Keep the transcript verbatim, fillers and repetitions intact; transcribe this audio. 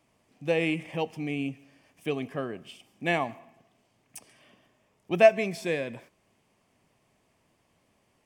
They helped me feel encouraged. Now, with that being said,